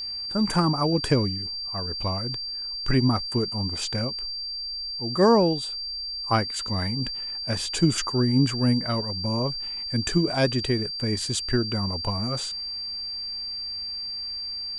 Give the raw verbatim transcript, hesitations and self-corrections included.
"Sometime I will tell you," I replied, putting my foot on the step. "Oh, girls!" I exclaimed, as two screams rang out above and two agitated faces peered down upon us.